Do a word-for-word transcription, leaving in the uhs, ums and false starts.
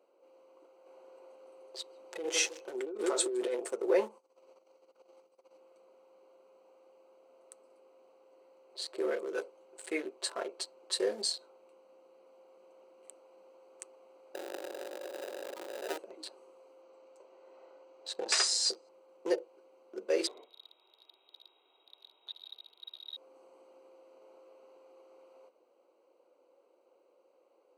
Pinch and move as we would aim for the wing. Skewer it with a few tight turns. Perfect. Just going to snip the base.